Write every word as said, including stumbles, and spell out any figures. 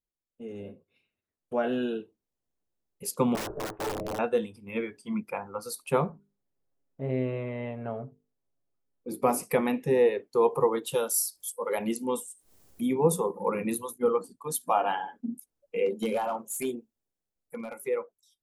Eh, ¿cuál es como la finalidad de la ingeniería bioquímica? ¿Lo has escuchado? Eh, no. Pues básicamente tú aprovechas pues, organismos vivos o organismos biológicos para eh, llegar a un fin. ¿Qué me refiero?